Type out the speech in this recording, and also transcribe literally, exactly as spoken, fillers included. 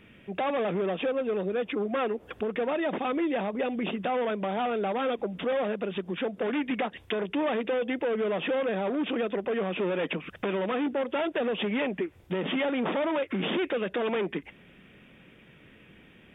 las violaciones de los derechos humanos, porque varias familias habían visitado la embajada en La Habana con pruebas de persecución política, torturas y todo tipo de violaciones, abusos y atropellos a sus derechos. Pero lo más importante es lo siguiente, decía el informe, y cito textualmente: